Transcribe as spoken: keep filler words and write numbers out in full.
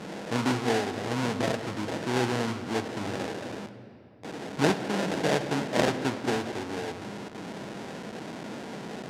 And behold, I am about to destroy them with the earth. Next to the fashion ark of Joseph.